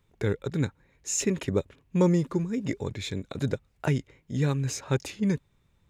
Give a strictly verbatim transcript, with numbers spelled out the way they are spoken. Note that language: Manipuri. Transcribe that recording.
ꯗꯣꯛꯇꯔ ꯑꯗꯨꯅ ꯁꯤꯟꯈꯤꯕ ꯃꯃꯤ ꯀꯨꯝꯍꯩꯒꯤ ꯑꯣꯗꯤꯁꯟ ꯑꯗꯨꯗ ꯑꯩ ꯌꯥꯝꯅ ꯁꯥꯊꯤꯅ